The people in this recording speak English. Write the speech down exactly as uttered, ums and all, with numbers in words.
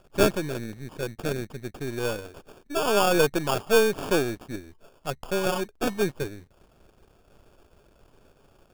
Gentlemen, he said, turning to the two lawyers, now I open my whole soul to you. I pour out everything.